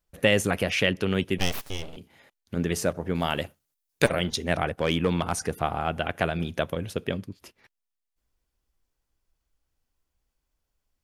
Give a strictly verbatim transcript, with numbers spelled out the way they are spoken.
Tesla che ha scelto noi tedeschi non deve essere proprio male. Però in generale poi Elon Musk fa da calamita, poi lo sappiamo tutti.